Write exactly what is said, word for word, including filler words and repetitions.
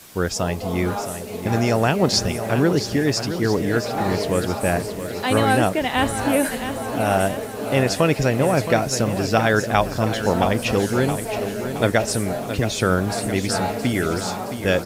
were assigned to you. And then the allowance thing, I'm really curious to hear what your experience was with that growing I know, I was going to ask you. Uh, and it's funny because I know I've got some desired outcomes for my children. I've got some concerns, maybe some fears that